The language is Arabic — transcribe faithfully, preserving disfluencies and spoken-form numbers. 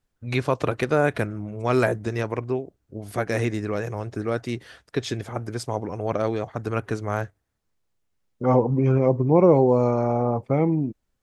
جه فترة كده كان مولع الدنيا برضه، وفجأة هدي دلوقتي. يعني هو انت دلوقتي ما تكتش ان في حد بيسمع ابو الانوار قوي او حد مركز معاه. هو ابو نور هو فاهم،